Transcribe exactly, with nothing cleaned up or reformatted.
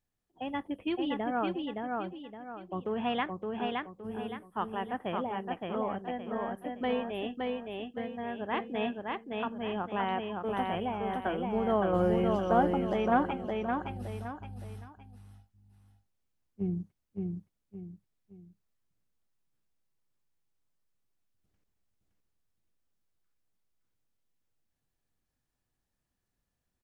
Thấy nó thiếu thiếu cái gì đó rồi, cái gì đó rồi, còn tôi hay lắm, còn tôi hay lắm, còn tôi hay lắm. Hoặc là có thể là có thể là trên Shopee nè, nè, bên Grab nè, Grab nè, không thì hoặc là hoặc là có thể là tự mua đồ rồi tới công ty nó, công ty nó, công ty nó, công ty nó. Ừ, ừ, ừ, ừ.